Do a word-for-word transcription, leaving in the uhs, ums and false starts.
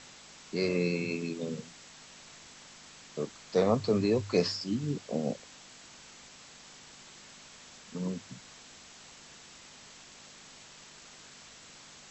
Eh, tengo entendido que sí. eh, mm,